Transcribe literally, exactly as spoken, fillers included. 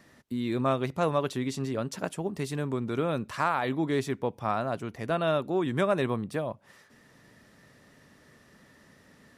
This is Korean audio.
이 음악을 힙합 음악을 즐기신 지 연차가 조금 되시는 분들은 다 알고 계실 법한 아주 대단하고 유명한 앨범이죠.